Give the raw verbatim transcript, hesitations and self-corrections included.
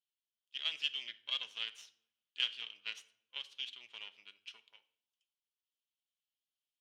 Die Ansiedlung liegt beiderseits der hier in West-Ost-Richtung verlaufenden Zschopau.